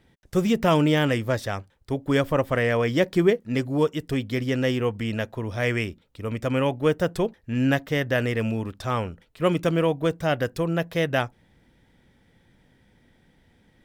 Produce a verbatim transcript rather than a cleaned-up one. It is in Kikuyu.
Tuthie tauni ya Naivasha tukuya barabara ya Waiyaki niguo ituingerie Nairobi Nakuru Highway kilomita mirongo itatu na kenda ni Limuru Town, kilomita mirongo itandatu na kenda